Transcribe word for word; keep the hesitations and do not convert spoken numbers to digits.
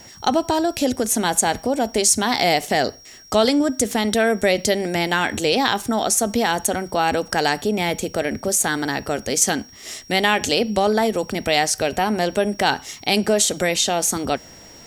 अब पालो खेलकुद समाचारको र त्यसमा एएफएल। कलिङवुड डिफेन्डर ब्रेटन मेनार्डले आफ्नो असभ्य आचरणको आरोपका लागि न्यायाधिकरणको सामना गर्दैछन्। मेनार्डले बललाई रोक्ने प्रयास गर्दा मेलबर्नका एङ्गस ब्रेसासँग